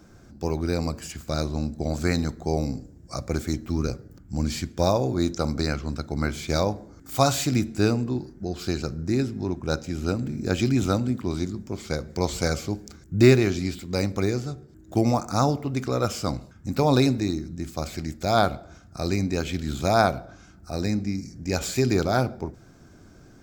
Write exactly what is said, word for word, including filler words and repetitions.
programa que se faz um convênio com a Prefeitura Municipal e também a Junta Comercial, facilitando, ou seja, desburocratizando e agilizando, inclusive, o processo de registro da empresa com a autodeclaração. Então, além de, de facilitar, além de agilizar, além de, de acelerar, por